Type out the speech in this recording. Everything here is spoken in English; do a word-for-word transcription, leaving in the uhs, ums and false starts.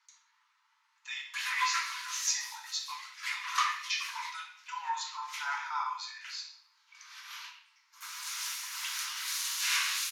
The place ceiling is on the page on the doors of their houses.